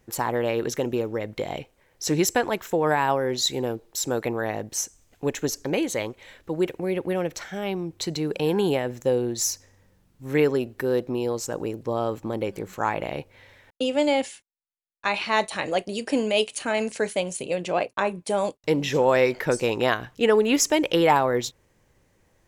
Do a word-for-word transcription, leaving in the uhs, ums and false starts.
Saturday, it was going to be a rib day. So he spent like four hours, you know, smoking ribs, which was amazing. But we we we don't have time to do any of those really good meals that we love Monday through Friday. Even if I had time, like you can make time for things that you enjoy. I don't enjoy cooking. Yeah. You know, when you spend eight hours